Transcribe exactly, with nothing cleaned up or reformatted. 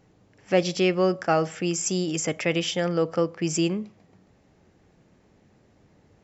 Vegetable Jalfrezi is a traditional local cuisine